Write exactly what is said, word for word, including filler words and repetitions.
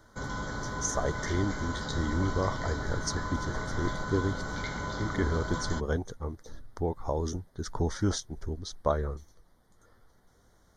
Seitdem diente Julbach ein herzoglicher Feldgericht und gehörte zum Rentamt Burghausen des Kurfürstentums Bayern.